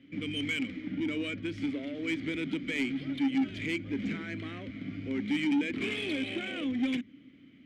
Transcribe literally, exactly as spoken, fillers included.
The momentum. You know what? This has always been a debate. Do you take the time out or do you let...